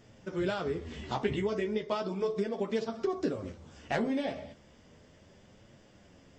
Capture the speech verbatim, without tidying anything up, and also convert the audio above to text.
වෙලාවේ අපි කිව්වා දෙන්න එපා දුන්නොත් එහෙම කොටිය ශක්තිමත් වෙනවා කියලා. ඇහුවේ නෑ.